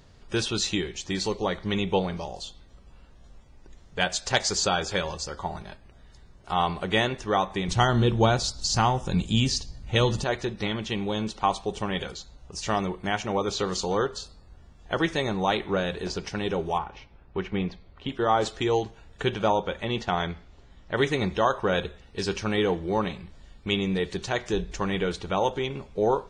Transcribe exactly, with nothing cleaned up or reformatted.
This was huge. These look like mini bowling balls. That's Texas-sized hail, as they're calling it. Um, again, throughout the entire Midwest, South, and East, hail detected, damaging winds, possible tornadoes. Let's turn on the National Weather Service alerts. Everything in light red is a tornado watch, which means keep your eyes peeled, could develop at any time. Everything in dark red is a tornado warning, meaning they've detected tornadoes developing or